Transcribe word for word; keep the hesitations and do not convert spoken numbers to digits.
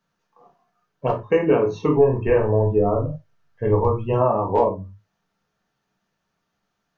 Après la Seconde Guerre mondiale, elle revient à Rome.